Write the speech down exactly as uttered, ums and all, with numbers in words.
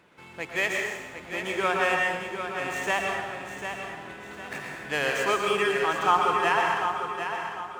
like this. Then you go ahead and set the float meter on top of that.